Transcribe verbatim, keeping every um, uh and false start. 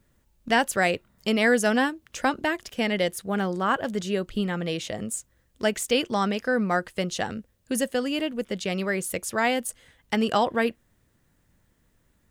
That's right. In Arizona, Trump-backed candidates won a lot of the G O P nominations, like state lawmaker Mark Fincham, who's affiliated with the January sixth riots and the alt-right